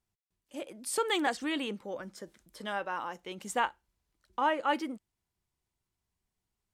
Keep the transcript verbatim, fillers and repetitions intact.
something that's really important to to know about, I think, is that I, I didn't